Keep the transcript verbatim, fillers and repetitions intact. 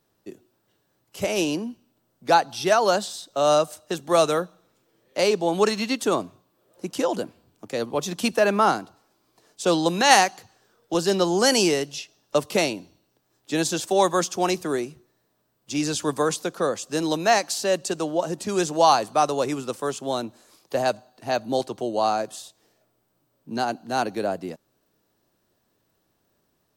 Cain got jealous of his brother Abel, and what did he do to him? He killed him. Okay, I want you to keep that in mind. So Lamech was in the lineage of Cain. Genesis four, verse twenty-three, Jesus reversed the curse. Then Lamech said to the to his wives, by the way, he was the first one to have, have multiple wives. Not, not a good idea.